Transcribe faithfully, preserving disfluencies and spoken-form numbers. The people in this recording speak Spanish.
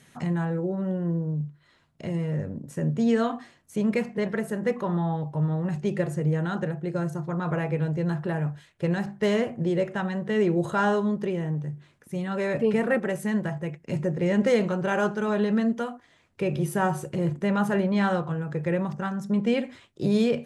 en algún eh, sentido, sin que esté presente como, como un sticker sería, ¿no? Te lo explico de esa forma para que lo entiendas claro, que no esté directamente dibujado un tridente, sino que qué Sí, representa este, este tridente y encontrar otro elemento que quizás esté más alineado con lo que queremos transmitir y